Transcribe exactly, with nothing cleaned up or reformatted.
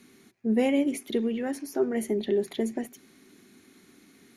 Vere distribuyó a sus hombres entre los tres bastiones.